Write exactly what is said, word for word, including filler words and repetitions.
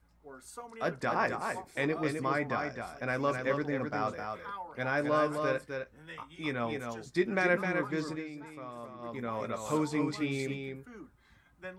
A dive, and it was my dive, and I loved everything about it, and I loved that, you know, didn't matter if you were visiting from, you know, an opposing team.